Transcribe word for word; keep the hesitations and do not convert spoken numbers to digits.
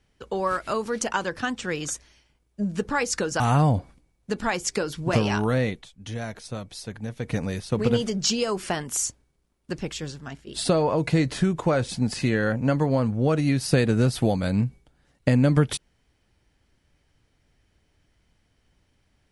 or over to other countries, the price goes up. Oh. The price goes way the up. The rate jacks up significantly. So we need if, to geofence the pictures of my feet. So, okay, two questions here. Number one, what do you say to this woman? And number two,